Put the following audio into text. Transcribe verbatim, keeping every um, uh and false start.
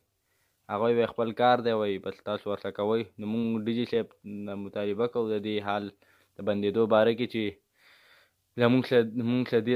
هغوی به خپل کار دی وایي بس تاسو ورته کوئ. نو موږ ډي جي صاحب مطالبه کوو د دې حال د بندېدو باره کې چې زموږ څخه دې